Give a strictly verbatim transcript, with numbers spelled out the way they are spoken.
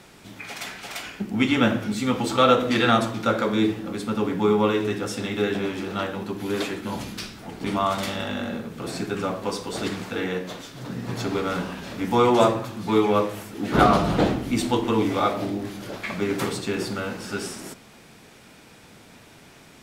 Uvidíme, musíme poskládat jedenáctku tak, aby, aby jsme to vybojovali. Teď asi nejde, že, že najednou to půjde všechno optimálně. Prostě ten zápas poslední, který je, potřebujeme vybojovat, bojovat, uhrát i s podporou diváků, aby prostě jsme se